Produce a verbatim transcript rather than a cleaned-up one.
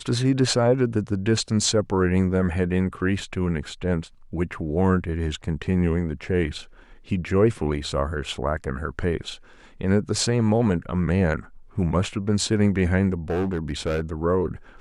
as he decided that the distance separating them had increased to an extent which warranted his continuing the chase. He joyfully saw her slacken her pace, and at the same moment a man, who must have been sitting behind a boulder beside the road,